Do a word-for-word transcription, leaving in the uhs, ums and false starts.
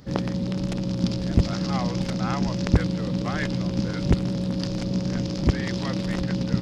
in the house, and I want to get to advice on this and see what we can do.